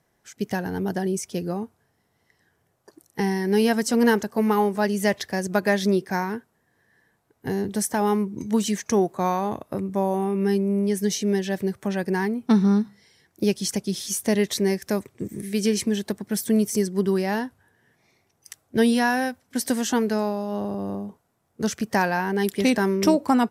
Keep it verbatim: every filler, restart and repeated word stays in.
szpitala na Madalińskiego. No i ja wyciągnęłam taką małą walizeczkę z bagażnika. Dostałam buzi w czółko, bo my nie znosimy rzewnych pożegnań. Mhm. Jakichś takich histerycznych. To wiedzieliśmy, że to po prostu nic nie zbuduje. No i ja po prostu wyszłam do, do szpitala. Najpierw Czyli tam... czółko na